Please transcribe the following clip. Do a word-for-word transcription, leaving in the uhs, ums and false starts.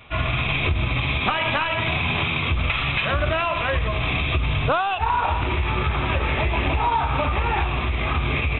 Tight, tight. Turn the belt. There you go. Up.